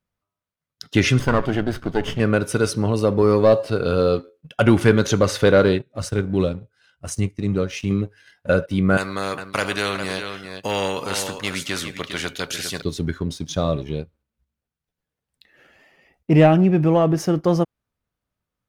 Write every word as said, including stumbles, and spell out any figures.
Těším se na to, že by skutečně Mercedes mohl zabojovat a doufejme třeba s Ferrari a s Red Bullem a s některým dalším týmem pravidelně o stupně vítězů, protože to je přesně to, co bychom si přáli, že? Ideální by bylo, aby se do toho